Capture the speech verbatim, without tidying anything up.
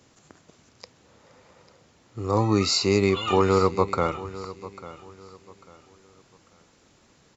новые серии поли робокар